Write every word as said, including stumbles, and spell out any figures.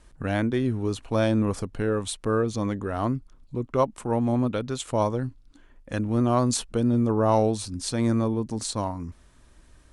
Randy, who was playing with a pair of spurs on the ground, looked up for a moment at his father and went on spinning the rowels and singing a little song.